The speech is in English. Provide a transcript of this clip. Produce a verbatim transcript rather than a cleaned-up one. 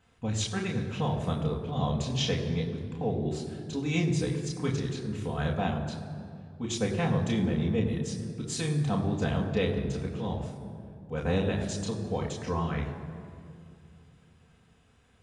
by spreading a cloth under the plant and shaking it with poles till the insects quit it and fly about, which they cannot do many minutes, but soon tumble down dead into the cloth, where they are left till quite dry.